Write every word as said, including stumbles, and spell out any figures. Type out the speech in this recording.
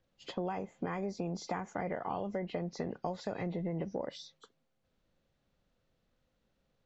to Life magazine staff writer Oliver Jensen also ended in divorce.